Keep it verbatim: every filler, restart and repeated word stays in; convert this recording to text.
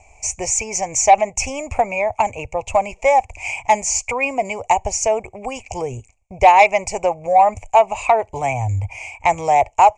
the season seventeen premiere on April twenty-fifth and stream a new episode weekly. Dive into the warmth of Heartland and let Up